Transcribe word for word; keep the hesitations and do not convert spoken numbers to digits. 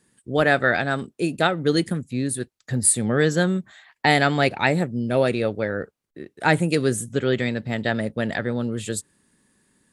whatever. And I'm, it got really confused with consumerism. And I'm like, I have no idea where, I think it was literally during the pandemic when everyone was just